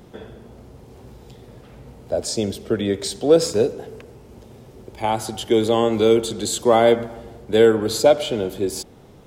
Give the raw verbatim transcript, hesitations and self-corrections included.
That seems pretty explicit. The passage goes on, though, to describe their reception of his